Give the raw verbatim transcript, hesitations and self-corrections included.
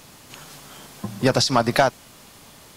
για τα σημαντικά